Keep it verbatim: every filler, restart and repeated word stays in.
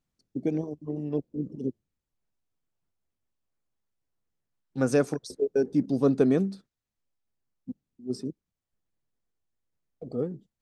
Porque eu não, não, não- Mas é força tipo levantamento? Tipo assim? Ok.